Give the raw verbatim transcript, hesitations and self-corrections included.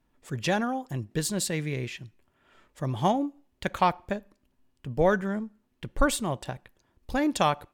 for general and business aviation. From home to cockpit, to boardroom, to personal tech, Plane Talk